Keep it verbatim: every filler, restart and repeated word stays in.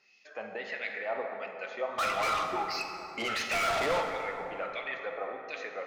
Tendeixen a crear documentació amb manuals d'ús i instal·lació i recopilatoris de preguntes i respostes.